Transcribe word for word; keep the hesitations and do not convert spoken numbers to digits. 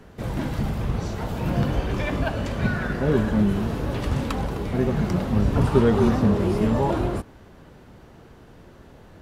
はい、ありがとうございます。